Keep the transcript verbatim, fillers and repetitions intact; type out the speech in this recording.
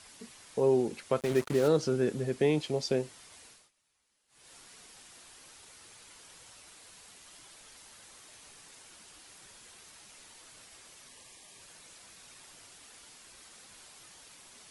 Ou, tipo, atender crianças, de, de repente, não sei.